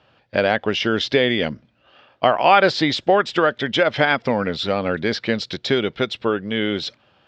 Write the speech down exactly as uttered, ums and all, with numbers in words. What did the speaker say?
at Acrisure Stadium. Our Odyssey sports director, Jeff Hathorn, is on our Disc Institute of Pittsburgh News